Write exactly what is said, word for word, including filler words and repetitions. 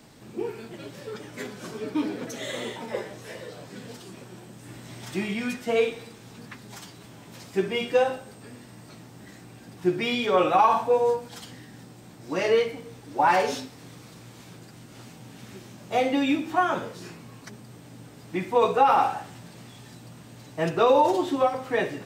Do you take Tamika to be your lawful wedded wife? And do you promise before God and those who are present